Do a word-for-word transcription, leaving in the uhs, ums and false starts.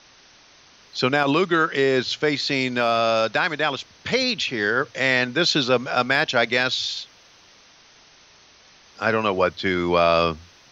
So now Luger is facing uh, Diamond Dallas Page here, and this is a, a match, I guess. I don't know what to uh,